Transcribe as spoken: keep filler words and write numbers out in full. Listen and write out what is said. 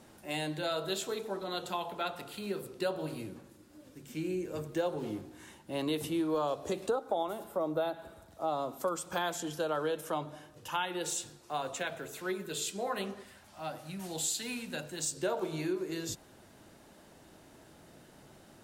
And uh, this week we're going to talk about the key of W. The key of W. And if you uh, picked up on it from that uh, first passage that I read from Titus uh, chapter three this morning, uh, you will see that this W is